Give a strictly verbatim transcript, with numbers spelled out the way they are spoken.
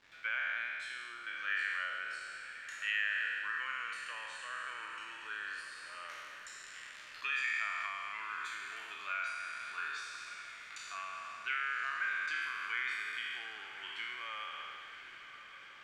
back to the Lazy Rabbits, and we're going to install Starco dual glaze uh, glazing compound in order to hold the glass in place. Uh, there are many different ways that people will do uh,